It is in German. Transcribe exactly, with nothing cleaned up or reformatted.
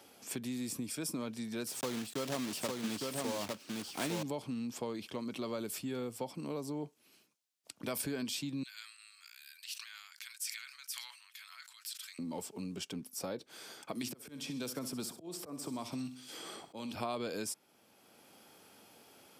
Für die, die es nicht wissen oder die die letzte Folge nicht gehört haben, ich habe mich gehört vor haben, ich hab mich einigen vor Wochen, vor ich glaube mittlerweile vier Wochen oder so, dafür entschieden, ähm, nicht mehr keine Zigaretten mehr zu rauchen und keinen Alkohol zu trinken auf unbestimmte Zeit. Habe mich dafür entschieden, das Ganze bis Ostern zu machen und habe es